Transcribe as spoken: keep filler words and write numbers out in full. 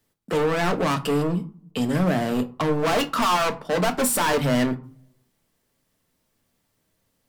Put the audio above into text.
They were out walking in L A. A white car pulled up beside him.